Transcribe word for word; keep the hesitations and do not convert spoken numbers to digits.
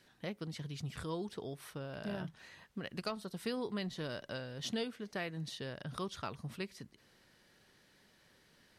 Hè, ik wil niet zeggen die is niet groot. Of, uh, ja. Maar de kans dat er veel mensen uh, sneuvelen tijdens uh, een grootschalig conflict